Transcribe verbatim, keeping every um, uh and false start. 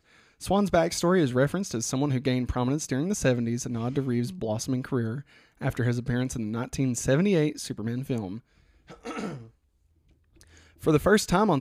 Swan's backstory is referenced as someone who gained prominence during the seventies, a nod to Reeves' blossoming career after his appearance in the nineteen seventy-eight Superman film. For the first time on